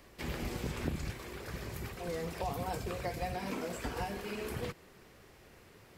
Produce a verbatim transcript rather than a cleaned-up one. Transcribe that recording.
Ayan po ang ating kaganahan ng saging.